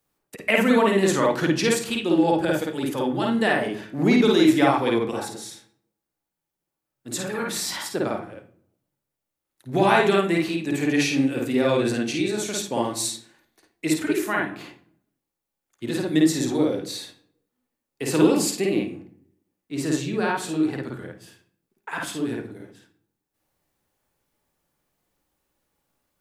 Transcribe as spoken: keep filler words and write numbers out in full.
If everyone in Israel could just keep the law perfectly for one day, we believe Yahweh would bless us. And so they were obsessed about it. Why don't they keep the tradition of the elders? And Jesus' response is pretty frank. He doesn't mince his words. It's a little stinging. He says, you absolute hypocrite. Absolute hypocrite.